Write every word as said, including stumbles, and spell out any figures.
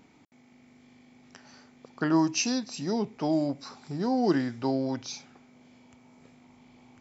включить ютуб юрий дудь